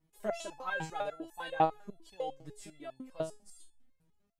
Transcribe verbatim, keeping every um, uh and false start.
fresh set of eyes, rather, will find out who killed the two young cousins.